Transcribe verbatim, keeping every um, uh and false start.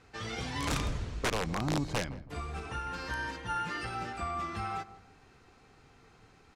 Romano Tem.